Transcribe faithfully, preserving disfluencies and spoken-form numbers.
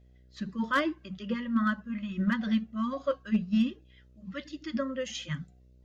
Ce corail est également appelé madrépore œillet ou petite dent de chien.